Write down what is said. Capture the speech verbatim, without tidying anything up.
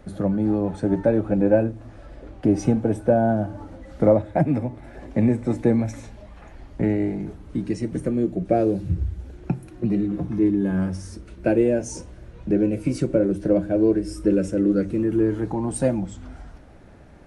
Nuestro amigo secretario general, que siempre está trabajando en estos temas eh, y que siempre está muy ocupado de, de las tareas de beneficio para los trabajadores de la salud, a quienes les reconocemos